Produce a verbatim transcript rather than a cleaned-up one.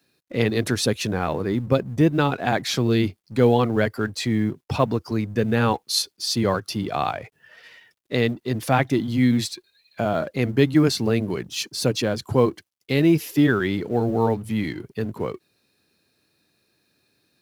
and intersectionality, but did not actually go on record to publicly denounce C R T I. And in fact, it used uh, ambiguous language such as, quote, any theory or worldview, end quote.